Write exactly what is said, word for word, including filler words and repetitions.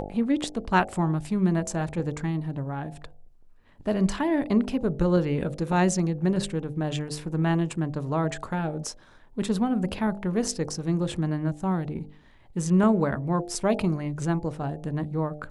He reached the platform a few minutes after the train had arrived. That entire incapability of devising administrative measures for the management of large crowds, which is one of the characteristics of Englishmen in authority, is nowhere more strikingly exemplified than at York.